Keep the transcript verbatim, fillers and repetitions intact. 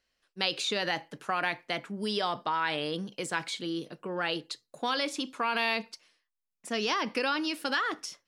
make sure that the product that we are buying is actually a great quality product. So yeah, good on you for that.